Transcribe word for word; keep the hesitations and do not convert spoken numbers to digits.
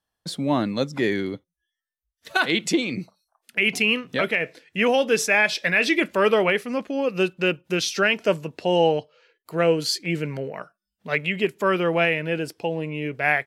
One. Let's go. eighteen. eighteen? Yep. Okay. You hold the sash, and as you get further away from the pool, the, the, the strength of the pull grows even more. Like, you get further away, and it is pulling you back